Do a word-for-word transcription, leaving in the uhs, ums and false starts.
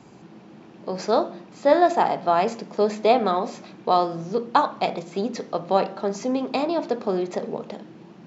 also sailors are advised to close their mouths while look out at sea to avoid consuming any of the polluted water